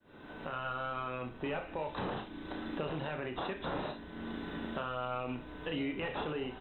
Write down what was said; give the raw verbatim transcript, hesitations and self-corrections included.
Um, the Appbox doesn't have any chips. Um, you actually